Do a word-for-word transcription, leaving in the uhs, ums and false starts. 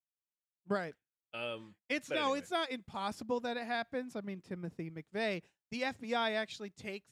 Right. Um, it's no, anyway. It's not impossible that it happens. I mean, Timothy McVeigh, the F B I actually takes